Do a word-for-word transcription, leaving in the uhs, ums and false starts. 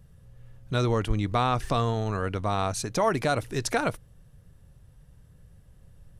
In other words, when you buy a phone or a device, it's already got a, it's got a